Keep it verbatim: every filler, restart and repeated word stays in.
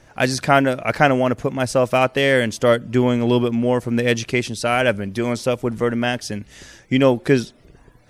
I just kind of I kind of want to put myself out there and start doing a little bit more from the education side. I've been doing stuff with Vertimax, and you know, because